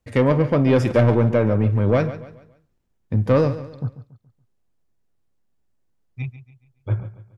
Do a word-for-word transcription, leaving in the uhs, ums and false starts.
Es que hemos respondido si te has dado cuenta de lo mismo igual, en todo.